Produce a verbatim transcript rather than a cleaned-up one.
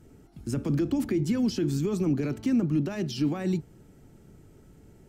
За подготовкой девушек в звездном городке наблюдает живая легенда.